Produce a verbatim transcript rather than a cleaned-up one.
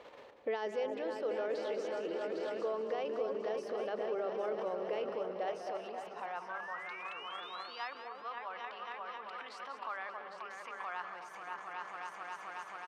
ৰাজেন্দ্ৰ চোলৰ সৃষ্টি গংগাই গণ্ডা চোলাপুৰমৰ গংগাই গণ্ডাত চল্লিছ ভাৰামৰ মন্দিৰটো ইয়াৰ পূৰ্বৱৰ্তী উৎকৃষ্ট কৰাৰ উদ্দেশ্যে কৰা হৈছে।